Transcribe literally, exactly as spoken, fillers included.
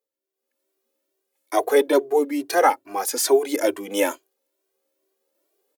Akwai dabbobi tara masu sauri a duniya.